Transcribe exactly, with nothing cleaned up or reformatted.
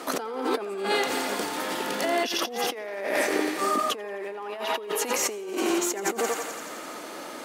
Pourtant, comme je trouve que, que le langage poétique, c'est, c'est un peu